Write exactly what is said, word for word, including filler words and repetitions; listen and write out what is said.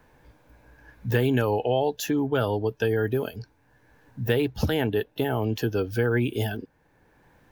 They know all too well what they are doing. They planned it down to the very end.